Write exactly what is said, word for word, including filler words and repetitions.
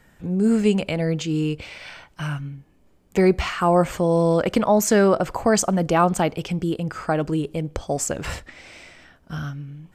moving energy, um, very powerful. It can also, of course, on the downside, it can be incredibly impulsive. Um,